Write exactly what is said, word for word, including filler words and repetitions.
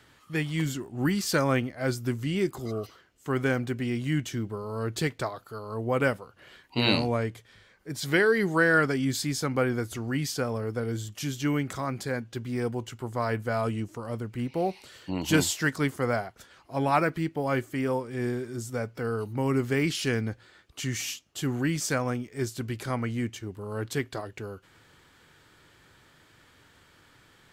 they use reselling as the vehicle for them to be a YouTuber or a TikToker or whatever. You hmm. know, like, it's very rare that you see somebody that's a reseller that is just doing content to be able to provide value for other people, mm-hmm. just strictly for that. A lot of people, I feel, is, is that their motivation to sh to reselling is to become a YouTuber or a TikToker.